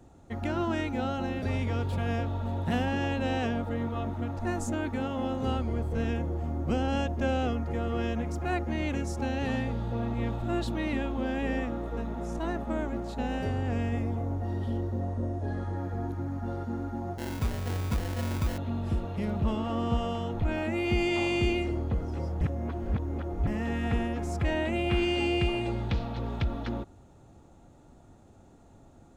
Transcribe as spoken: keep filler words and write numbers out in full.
You're going on an ego trip, and everyone protests, so go along with it. But don't go and expect me to stay when you push me away. Then it's time for a change. You always escape.